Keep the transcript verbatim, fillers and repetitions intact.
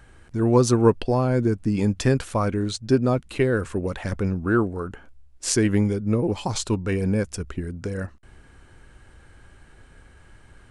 There was a reply that the intent fighters did not care for what happened rearward, saving that no hostile bayonets appeared there.